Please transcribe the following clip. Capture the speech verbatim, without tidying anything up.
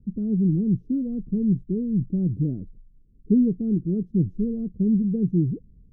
two thousand one Sherlock Holmes Stories podcast. Here you'll find a collection of Sherlock Holmes adventures